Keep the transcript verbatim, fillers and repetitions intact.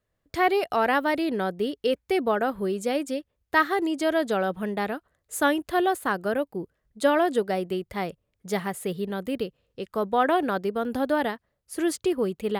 ଏଠାରେ ଅରାୱାରୀ ନଦୀ ଏତେ ବଡ଼ ହୋଇଯାଏ ଯେ ତାହା ନିଜର ଜଳଭଣ୍ଡାର ସୈଁଥଲ ସାଗରକୁ ଜଳ ଯୋଗାଇ ଦେଇଥାଏ, ଯାହା ସେହି ନଦୀରେ ଏକ ବଡ଼ ନଦୀବନ୍ଧ ଦ୍ୱାରା ସୃଷ୍ଟି ହୋଇଥିଲା ।